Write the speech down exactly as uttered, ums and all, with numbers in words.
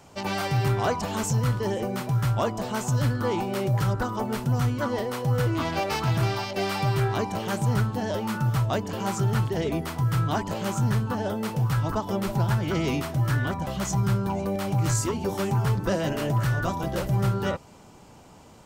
عيت حصلي عيت حصلي كابق مفلاي عيت حصلي عيت حصلي عيت حصلي كابق مفلاي عيت حصلي قسي خير بر كابق دفلي